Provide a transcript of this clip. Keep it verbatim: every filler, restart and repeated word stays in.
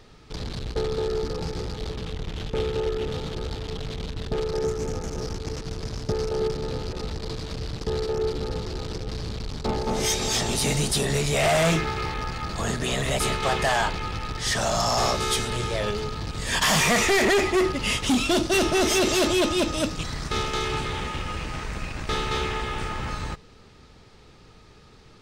যদি চলে যাই ওই বেল গাছের পাতা সব ঝরে যাবে।